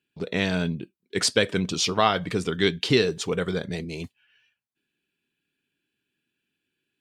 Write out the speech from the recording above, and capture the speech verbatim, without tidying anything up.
and expect them to survive because they're good kids, whatever that may mean.